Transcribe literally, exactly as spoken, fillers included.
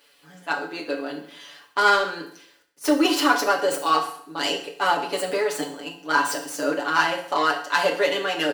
That would be a good one. Um, so we talked about this off mic uh, because embarrassingly, last episode, I thought I had written in my notes